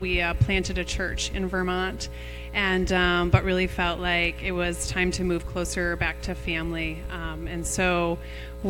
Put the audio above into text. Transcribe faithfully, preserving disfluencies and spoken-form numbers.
We uh, planted a church in Vermont, and um, but really felt like it was time to move closer back to family. Um, and so